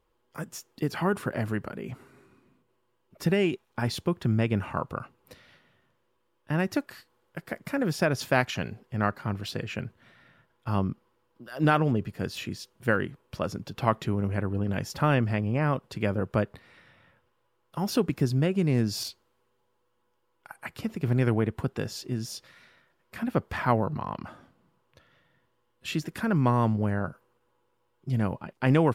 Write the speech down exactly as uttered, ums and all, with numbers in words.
It's, it's hard for everybody. Today, I spoke to Megan Harper, and I took a, kind of a satisfaction in our conversation. Um, not only because she's very pleasant to talk to and we had a really nice time hanging out together, but also because Megan is, I can't think of any other way to put this, is kind of a power mom. She's the kind of mom where, you know, I, I know her